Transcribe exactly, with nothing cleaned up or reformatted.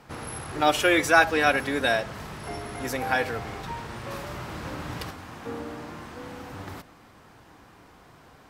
And I'll show you exactly how to do that using Hydrobeat.